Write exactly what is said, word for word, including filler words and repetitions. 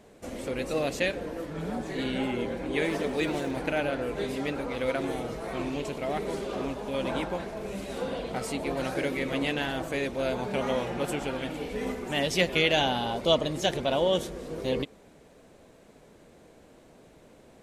Sobre todo ayer, y, y hoy lo pudimos demostrar al rendimiento que logramos con mucho trabajo, con todo el equipo. Así que bueno, espero que mañana Fede pueda demostrar lo, lo suyo también. Me decías que era todo aprendizaje para vos.